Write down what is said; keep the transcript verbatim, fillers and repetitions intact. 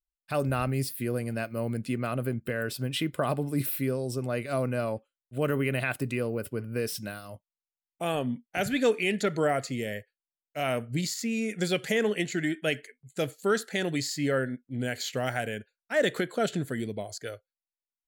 how Nami's feeling in that moment, the amount of embarrassment she probably feels, and like, oh no, what are we going to have to deal with with this now? Um, as we go into Baratie, uh, we see there's a panel introduced, like the first panel we see our next Straw Hat in. I had a quick question for you, Labasco.